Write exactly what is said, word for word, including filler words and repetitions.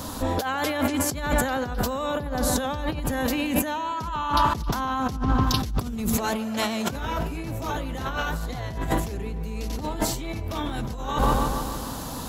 l'aria viziata, al lavoro e la solita vita, con i fari negli occhi fuori da sé, fiori di dolci come voi.